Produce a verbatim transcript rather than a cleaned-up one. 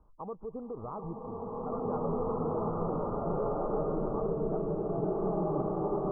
আমার প্রচন্ড রাগ হচ্ছিল।